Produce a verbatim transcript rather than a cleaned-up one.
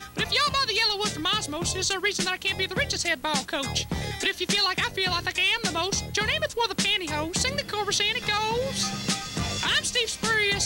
But if y'all know the Yellow Wolf from Osmos, there's a reason I can't be the richest head ball coach. But if you feel like I feel, I think I am the most. Joe Namath wore the pantyhose. Sing the chorus and it goes. I'm Steve Spurrier.